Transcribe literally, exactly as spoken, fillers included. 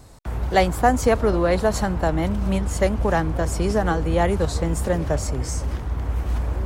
La instància produeix l'assentament mil cent quaranta-sis en el diari dos-cents trenta-sis.